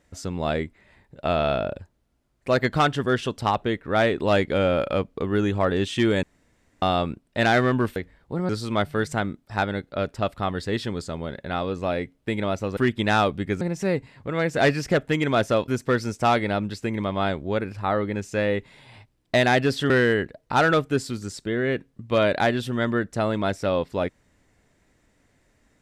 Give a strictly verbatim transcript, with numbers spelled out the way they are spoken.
some like uh like a controversial topic, right? Like a a, a really hard issue, and um and I remember like, what am I, this was my first time having a, a tough conversation with someone, and I was like thinking to myself, like, freaking out because what am I gonna say? What am I gonna say? I just kept thinking to myself, this person's talking, I'm just thinking in my mind, what is Jairo gonna say? And I just remembered, I don't know if this was the spirit, but I just remember telling myself, like,